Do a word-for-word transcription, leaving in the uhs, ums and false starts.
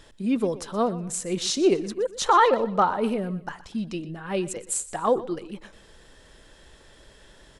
Evil tongues say she is with child by him, but he denies it stoutly.